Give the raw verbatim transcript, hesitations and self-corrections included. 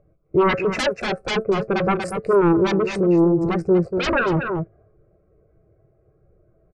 И очень часто я сталкиваюсь на работе с такими необычными, интересными историями.